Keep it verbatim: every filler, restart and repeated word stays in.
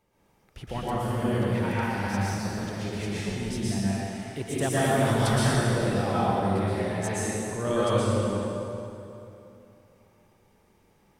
People aren't familiar with education, and it's definitely an alternative as it grows.